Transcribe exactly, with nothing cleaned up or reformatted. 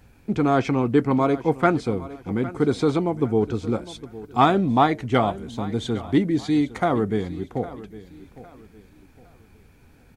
International diplomatic offensive amid criticism of the voters' list. I'm Mike Jarvis, and this is B B C Caribbean Report.